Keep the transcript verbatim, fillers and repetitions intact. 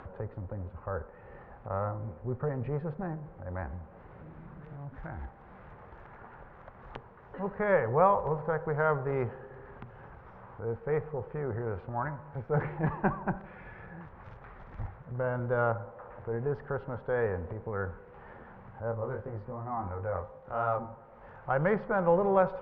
take some things to heart. Um, we pray in Jesus' name. Amen. Okay. Okay, well, it looks like we have the, the faithful few here this morning. It's okay. and, uh, but it is Christmas Day, and people are have other things going on, no doubt. Um, I may spend a little less